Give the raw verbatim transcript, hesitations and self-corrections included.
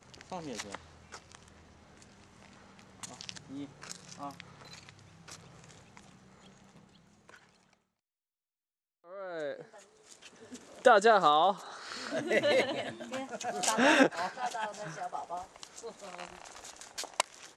放下去。好，一、二。Alright， 大家好。找到我们小宝宝。